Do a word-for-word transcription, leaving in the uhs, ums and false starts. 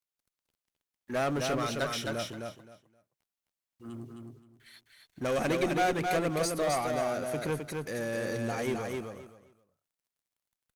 لا مش ما عندكش، لا لا. لو هنيجي بقى نتكلم يا اسطى على فكره اللعيبه،